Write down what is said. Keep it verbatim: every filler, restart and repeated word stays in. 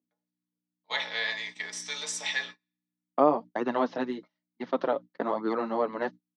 وح يعني ك still لسه حلو. آه، بعيد إن هو السنة دي جه فترة كانوا بيقولوا إن هو المنافس